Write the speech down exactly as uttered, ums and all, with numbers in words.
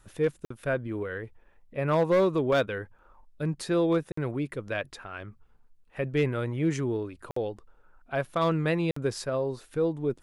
fifth of February, and although the weather, until within a week of that time, had been unusually cold, I found many of the cells filled with